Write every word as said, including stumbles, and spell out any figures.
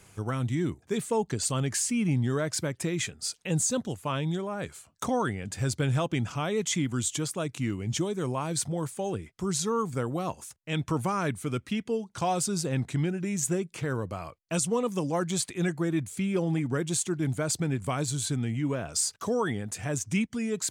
around you. They focus on exceeding your expectations and simplifying your life. Corient has been helping high achievers just like you enjoy their lives more fully, preserve their wealth, and provide for the people, causes, and communities they care about. As one of the largest integrated fee-only registered investment advisors in the U S, Corient has deeply experienced